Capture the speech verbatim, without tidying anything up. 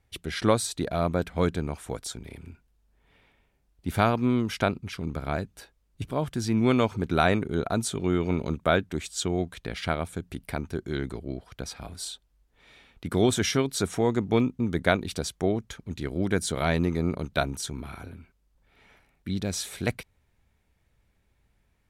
Ich beschloss, die Arbeit heute noch vorzunehmen. Die Farben standen schon bereit. Ich brauchte sie nur noch mit Leinöl anzurühren und bald durchzog der scharfe, pikante Ölgeruch das Haus. Die große Schürze vorgebunden, begann ich das Boot und die Ruder zu reinigen und dann zu mahlen. Wie das Fleck